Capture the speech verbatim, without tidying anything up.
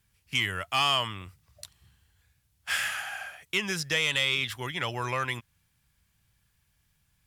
here. Um, in this day and age where, you know, we're learning